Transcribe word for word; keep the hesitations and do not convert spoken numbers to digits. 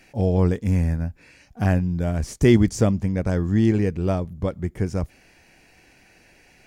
all in and uh, stay with something that I really had loved, but because of